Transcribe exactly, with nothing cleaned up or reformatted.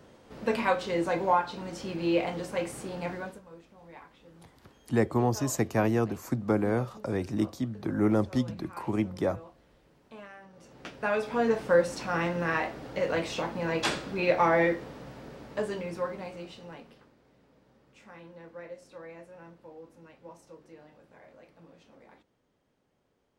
the couches, like watching the T V and just like seeing everyone's emotional reactions. Il a commencé sa carrière de footballeur avec l'équipe de l'Olympique de Khouribga. That was probably the first time that it like struck me like we are, as a news organization, like trying to write a story as it unfolds and like while still dealing with our like emotional reactions.